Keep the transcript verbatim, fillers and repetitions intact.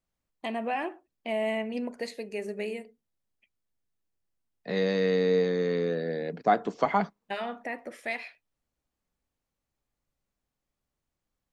انا بقى آه مين مكتشف الجاذبية؟ آه بتاع التفاحة. اه، بتاع التفاح.